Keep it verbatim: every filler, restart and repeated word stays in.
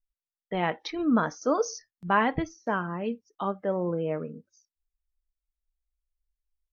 There are two muscles by the sides of the larynx.